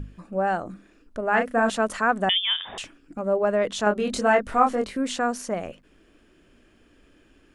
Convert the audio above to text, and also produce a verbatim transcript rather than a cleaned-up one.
Well, belike thou shalt have that, although whether it shall be to thy profit, who shall say?